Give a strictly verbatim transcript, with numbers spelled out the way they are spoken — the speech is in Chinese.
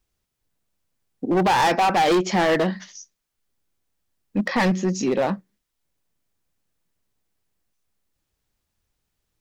五百、八百、一千的，你看自己了。